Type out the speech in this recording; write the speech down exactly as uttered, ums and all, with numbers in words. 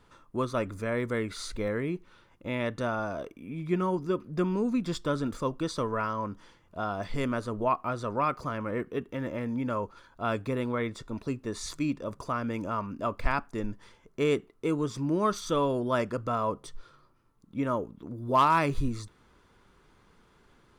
was like very, very scary. And, uh, you know, the the movie just doesn't focus around uh, him as a as a rock climber it, it, and, and, you know, uh, getting ready to complete this feat of climbing um, El Capitan. It, it was more so like about, you know, why he's